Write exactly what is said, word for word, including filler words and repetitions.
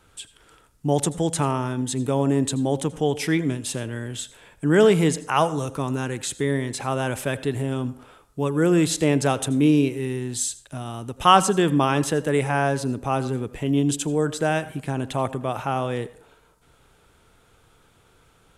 multiple times and going into multiple treatment centers, and really his outlook on that experience, how that affected him. What really stands out to me is uh, the positive mindset that he has and the positive opinions towards that. He kind of talked about how it